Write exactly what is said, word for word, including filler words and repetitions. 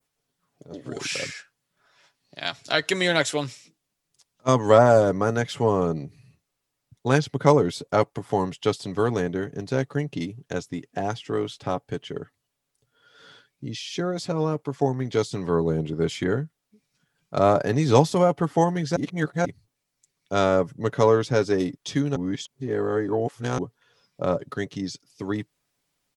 That was really bad. Yeah. All right, give me your next one. All right, my next one. Lance McCullers outperforms Justin Verlander and Zach Greinke as the Astros' top pitcher. He's sure as hell outperforming Justin Verlander this year. Uh, and he's also outperforming Zach Greinke. Uh, McCullers has a two now. Uh, Greinke's three